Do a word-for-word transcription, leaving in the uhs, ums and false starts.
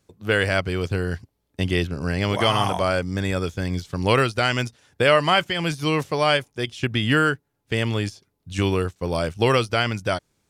very happy with her engagement ring. And we're wow. going on to buy many other things from Lord Rose Diamonds. They are my family's jeweler for life. They should be your family's jeweler for life. Lord Rose Diamonds dot com.